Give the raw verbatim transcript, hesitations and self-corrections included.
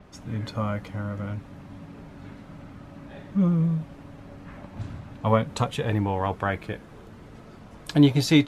It's the entire caravan. Ooh. I won't touch it anymore, I'll break it. And you can see